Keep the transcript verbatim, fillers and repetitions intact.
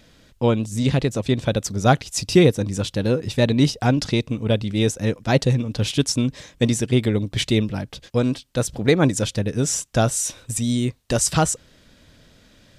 Und sie hat jetzt auf jeden Fall dazu gesagt, ich zitiere jetzt an dieser Stelle, ich werde nicht antreten oder die W S L weiterhin unterstützen, wenn diese Regelung bestehen bleibt. Und das Problem an dieser Stelle ist, dass sie das Fass